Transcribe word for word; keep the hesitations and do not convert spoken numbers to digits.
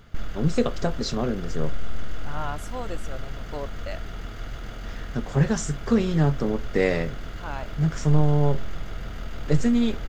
お店がピタって閉まるんですよ。ああ、そうですよね、向こうって。なこれがすっごいいいなと思って、はい。なんかその、別に